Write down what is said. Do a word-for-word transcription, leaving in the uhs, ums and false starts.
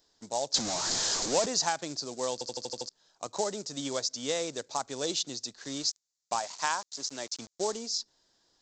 Baltimore. What is happening to the world? According to the U S D A, their population has decreased by half since the nineteen forties.